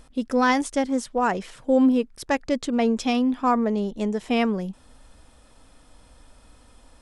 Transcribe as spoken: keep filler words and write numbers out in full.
He glanced at his wife, whom he expected to maintain harmony in the family.